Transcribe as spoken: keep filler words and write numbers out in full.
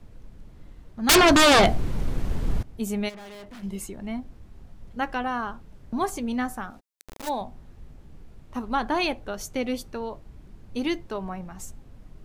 なのでいじめられたんですよね。だからもし皆さんも多分まあダイエットしてる人いると思います。